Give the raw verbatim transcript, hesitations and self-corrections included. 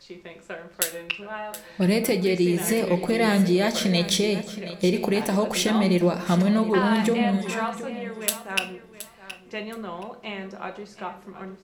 waretegereze uko erangi yakineke eri kuretaho kushemererwa hamwe n'oburungi omunju. Daniel Knoll and Audrey Scott from